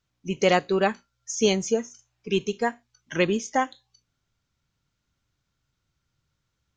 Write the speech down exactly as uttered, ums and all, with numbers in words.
literatura, ciencias, crítica, revista.